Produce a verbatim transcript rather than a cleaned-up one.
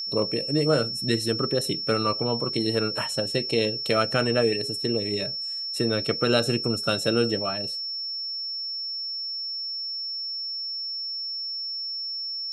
propia, di- bueno, decisión propia sí, pero no como porque ellos dijeron, ah, sabes qué, qué qué bacán era vivir ese estilo de vida, sino que pues la circunstancia los llevó a eso.